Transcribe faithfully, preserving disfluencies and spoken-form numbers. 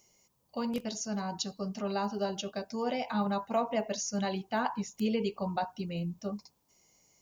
Ogni personaggio controllato dal giocatore ha una propria personalità e stile di combattimento.